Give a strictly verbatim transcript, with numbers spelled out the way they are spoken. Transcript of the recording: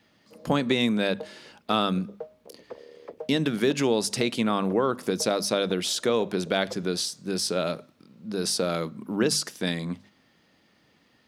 Point being that um, individuals taking on work that's outside of their scope is back to this this uh, this uh, risk thing.